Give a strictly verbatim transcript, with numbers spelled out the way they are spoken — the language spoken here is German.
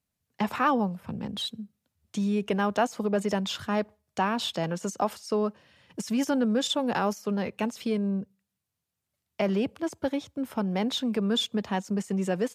Erfahrungen von Menschen, die genau das, worüber sie dann schreibt, darstellen. Es ist oft so, es ist wie so eine Mischung aus so eine ganz vielen Erlebnisberichten von Menschen gemischt mit halt so ein bisschen dieser